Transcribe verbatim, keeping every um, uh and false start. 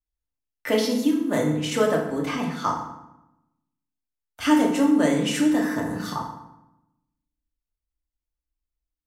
可是英文说得不太好，他的中文说得很好。